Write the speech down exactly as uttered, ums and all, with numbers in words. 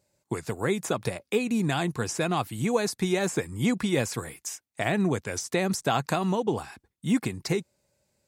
with rates up to eighty-nine percent off U S P S and U P S rates. And with the Stamps dot com mobile app, you can take